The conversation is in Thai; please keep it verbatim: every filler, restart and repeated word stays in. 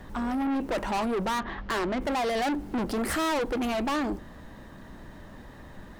อ๋อยังมีปวดท้องอยู่บ้างอ่าไม่เป็นไรเลยแล้วหนูกินข้าวเป็นยังไงบ้าง